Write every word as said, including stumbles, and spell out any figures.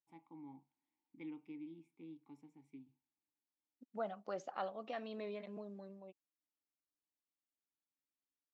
como de lo que viste y cosas así. Bueno, pues algo que a mí me viene muy, muy, muy